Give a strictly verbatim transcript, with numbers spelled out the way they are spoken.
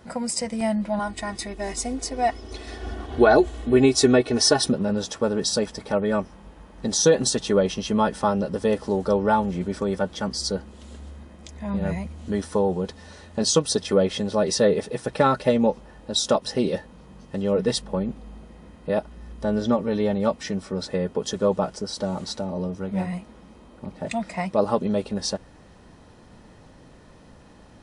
Comes to the end while I'm trying to reverse into it. Well, we need to make an assessment then as to whether it's safe to carry on. In certain situations you might find that the vehicle will go round you before you've had a chance to oh, you know, right. move forward. In some situations, like you say, if, if a car came up and stops here and you're at this point, yeah, then there's not really any option for us here but to go back to the start and start all over again. Right. Okay. Okay. But I'll help you make an assessment.